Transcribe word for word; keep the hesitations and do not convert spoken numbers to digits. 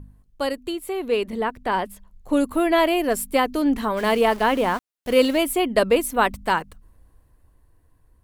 परतीचे वेध लागताच खुळखुळणारे रस्त्यातून धावणाऱ्या गाड्या रेल्वेचे डबेच वाटतात.